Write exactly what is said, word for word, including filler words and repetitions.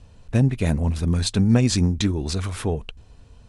Then began one of the most amazing duels ever fought.